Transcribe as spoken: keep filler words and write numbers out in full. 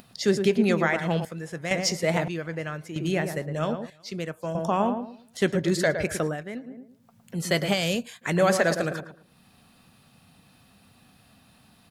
She was giving me a ride home from this event. She said, have you ever been on T V? I said, no. She made a phone call to the producer at Pix eleven and said, hey, I know I said I was going to come.